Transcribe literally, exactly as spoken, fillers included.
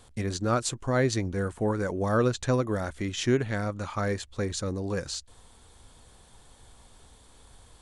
It is not surprising, therefore, that wireless telegraphy should have the highest place on the list.